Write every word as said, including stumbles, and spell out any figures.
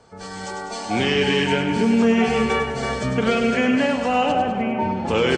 मेरे रंग में रंगने वाली